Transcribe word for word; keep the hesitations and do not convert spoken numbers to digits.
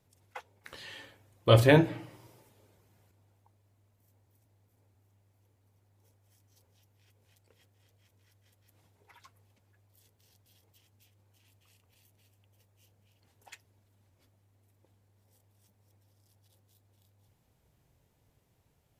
Left hand.